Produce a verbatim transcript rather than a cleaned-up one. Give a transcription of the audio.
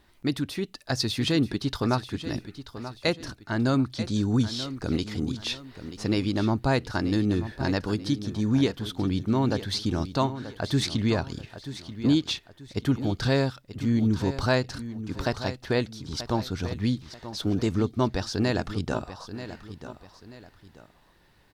Mais tout de suite, à ce sujet, une petite remarque tout de même. Être un homme qui dit oui, comme l'écrit Nietzsche, ça n'est évidemment pas être un neuneu, un abruti qui dit oui à tout ce qu'on lui demande, à tout ce qu'il entend, à tout ce qui lui arrive. Nietzsche est tout le contraire du nouveau prêtre, du prêtre actuel qui dispense aujourd'hui son développement personnel à prix d'or.